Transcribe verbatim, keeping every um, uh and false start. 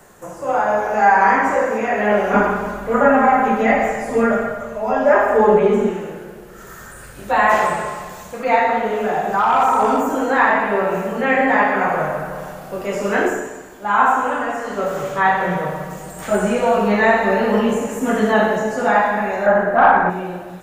So uh, the answer here total number of tickets sold all the four days. இப்போ add எப்படி add பண்ணுவீங்க? Last once வந்து add பண்ணுவாங்க, முன்னாடி add பண்ணக்கூடாது. ஓகே ஸ்டூடெண்ட்ஸ், லாஸ்ட்ல மெசேஜ் வரும் ஆட் பண்ணுவோம். ஸோ ஜீரோ இங்கே என்ன இருக்குது? ஒன்லி சிக்ஸ் மட்டும் தான் இருக்குது. சிக்ஸோட ஆட் பண்ணி எதாவது இருக்கா?